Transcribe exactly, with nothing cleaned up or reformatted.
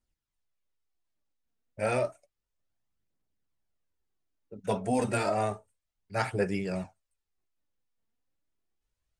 اه، الدبور ده، اه. نحلة دي، اه.